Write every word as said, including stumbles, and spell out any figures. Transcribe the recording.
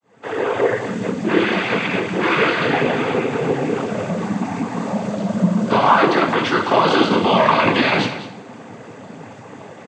The high temperature causes the boron gases.